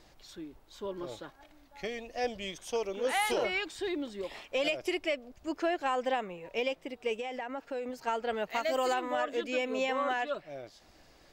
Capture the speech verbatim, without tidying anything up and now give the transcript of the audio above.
suyu. Su olmazsa. Evet. Köyün en büyük sorunu en su. En büyük suyumuz yok. Elektrikle evet. bu köy kaldıramıyor. Elektrikle geldi ama köyümüz kaldıramıyor. Fakir olan var, ödeyemeyen var. Evet.